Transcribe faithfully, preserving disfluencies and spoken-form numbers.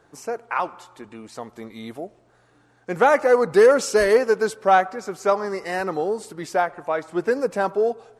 set out to do something evil. In fact, I would dare say that this practice of selling the animals to be sacrificed within the temple